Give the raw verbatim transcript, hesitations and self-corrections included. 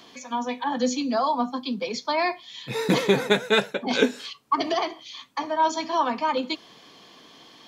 And I was like, oh, does he know I'm a fucking bass player? and then and then I was like, oh my God, he thinks